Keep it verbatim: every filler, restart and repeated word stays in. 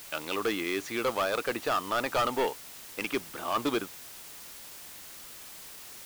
ഞങ്ങളുടെ എ സിയുടെ വയർ കടിച്ച അണ്ണാനെ കാണുമ്പോ എനിക്ക് ഭ്രാന്ത് വരും.